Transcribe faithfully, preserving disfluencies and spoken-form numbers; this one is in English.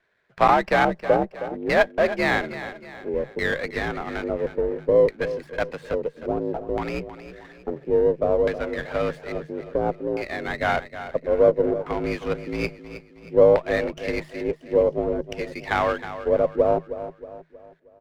podcast yet again. Here again on another boat. This is episode one twenty. I'm here as always. I'm your host, and I got a couple of resident homies with me, Joel and Casey. Joel and Casey Howard. What up, y'all?